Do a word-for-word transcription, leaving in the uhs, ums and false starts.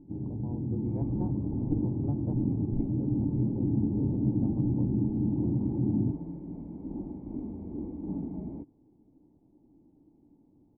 Como autodidacta, observo plantas e insectos haciendo estudios de metamorfosis.